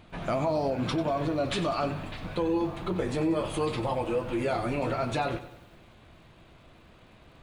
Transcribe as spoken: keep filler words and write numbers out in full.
然后我们厨房现在基本按都跟北京的所有煮饭，我觉得不一样，因为我是按家里。